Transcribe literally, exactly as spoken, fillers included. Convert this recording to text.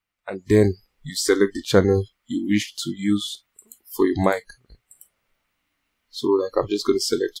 and then you select the channel you wish to use for your mic. So like I'm just going to select